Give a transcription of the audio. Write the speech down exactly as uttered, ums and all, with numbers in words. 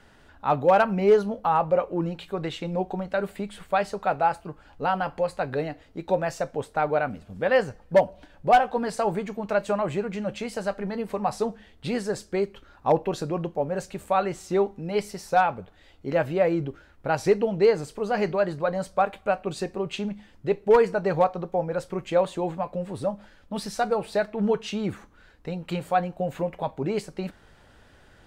Agora mesmo abra o link que eu deixei no comentário fixo, faz seu cadastro lá na Aposta Ganha e comece a apostar agora mesmo, beleza? Bom, bora começar o vídeo com o tradicional giro de notícias. A primeira informação diz respeito ao torcedor do Palmeiras que faleceu nesse sábado. Ele havia ido para as redondezas, para os arredores do Allianz Parque para torcer pelo time. Depois da derrota do Palmeiras para o Chelsea houve uma confusão, não se sabe ao certo o motivo. Tem quem fala em confronto com a polícia, tem...